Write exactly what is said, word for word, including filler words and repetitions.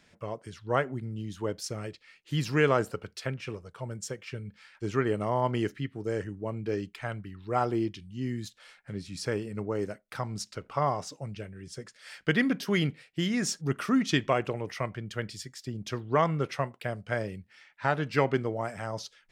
about this right-wing news website. He's realized the potential of the comment section. There's really an army of people there who one day can be rallied and used. And as you say, in a way that comes to pass on January sixth. But in between, he is recruited by Donald Trump in twenty sixteen to run the Trump campaign, had a job in the White House,